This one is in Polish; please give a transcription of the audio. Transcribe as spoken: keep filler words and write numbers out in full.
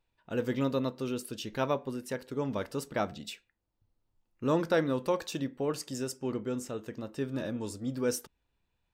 ale wygląda na to, że jest to ciekawa pozycja, którą warto sprawdzić. Long Time No Talk, czyli polski zespół robiący alternatywne emo z Midwest,